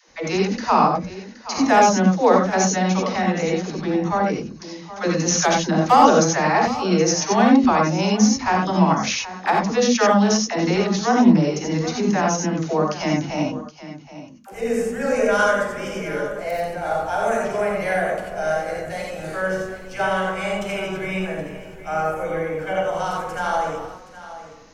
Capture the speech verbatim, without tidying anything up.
David Cobb, two thousand four presidential candidate for the Green Party. For the discussion that follows that, he is joined by Maine's Pat LaMarche, activist journalist and David's running mate in the two thousand four campaign. It is really an honor to be here, and uh, I want to join Derek uh, in thanking first John and Katie Greenman uh, for your incredible hospitality.